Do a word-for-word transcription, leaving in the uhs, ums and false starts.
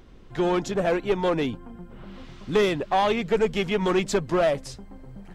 going to inherit your money. Lynn, are you going to give your money to Brett?